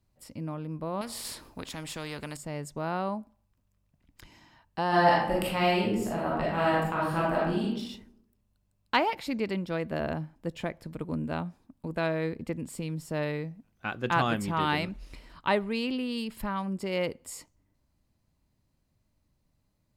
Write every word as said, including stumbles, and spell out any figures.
in Olympos, which I'm sure you're going to say as well. Uh, the caves at Arrada Beach. I actually did enjoy the the trek to Burgunda, although it didn't seem so at the time. At the time. You didn't. I really found it